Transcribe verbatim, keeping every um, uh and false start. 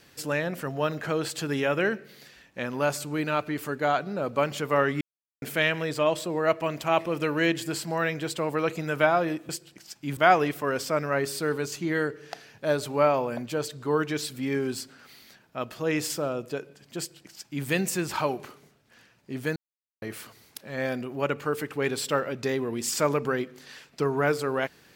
land from one coast to the other. And lest we not be forgotten, a bunch of our youth and families also were up on top of the ridge this morning, just overlooking the valley, valley for a sunrise service here as well. And just gorgeous views, a place uh, that just evinces hope, evinces life. And what a perfect way to start a day where we celebrate the resurrection